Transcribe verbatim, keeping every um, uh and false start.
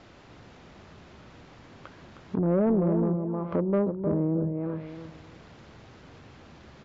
Моя мама, поболтаем.